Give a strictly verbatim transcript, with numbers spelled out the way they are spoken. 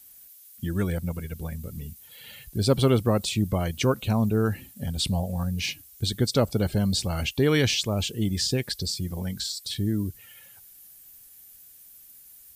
you really have nobody to blame but me. This episode is brought to you by Jort Calendar and A Small Orange. Visit goodstuff.fm slash dailyish slash 86 to see the links to